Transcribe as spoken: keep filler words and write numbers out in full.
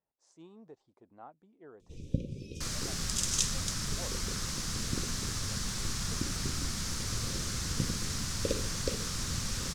Seeing that he could not be irritated,